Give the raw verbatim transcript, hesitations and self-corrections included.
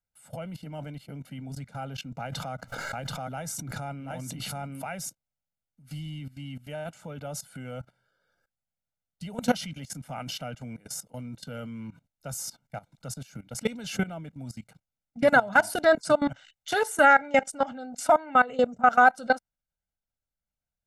freue mich immer, wenn ich irgendwie musikalischen Beitrag, Beitrag leisten kann leisten und ich kann, weiß, wie, wie wertvoll das für die unterschiedlichsten Veranstaltungen ist. Und ähm, das, ja, das ist schön. Das Leben ist schöner mit Musik. Genau. Hast du denn zum Tschüss sagen jetzt noch einen Song mal eben parat, sodass